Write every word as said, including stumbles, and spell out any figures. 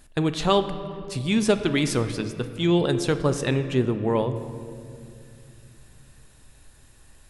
and which help to use up the resources, the fuel and surplus energy of the world.